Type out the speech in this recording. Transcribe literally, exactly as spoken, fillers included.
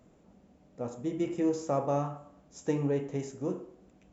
does B B Q Sambal Sting Ray taste good